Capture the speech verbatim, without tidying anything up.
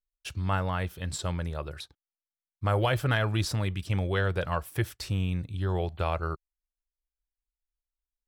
my life and so many others. My wife and I recently became aware that our fifteen-year-old daughter